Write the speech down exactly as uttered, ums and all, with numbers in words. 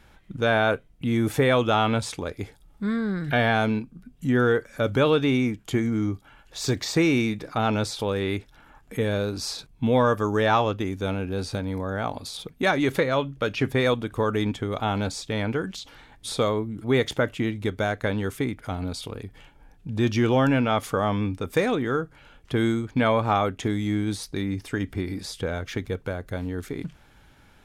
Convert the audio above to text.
that you failed honestly. Mm. And your ability to succeed honestly is more of a reality than it is anywhere else. Yeah, you failed, but you failed according to honest standards. So we expect you to get back on your feet, honestly. Did you learn enough from the failure to know how to use the three Ps to actually get back on your feet?